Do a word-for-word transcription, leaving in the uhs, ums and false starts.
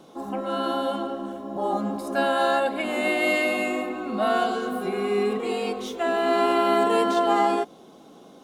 Und der Himmel für ich schnell.